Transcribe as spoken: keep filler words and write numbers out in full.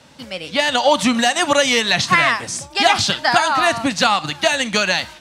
bilmirik. Yəni o cümləni bura yerləşdirək biz. Yaxşı, konkret bir cavabdır. Gəlin görək.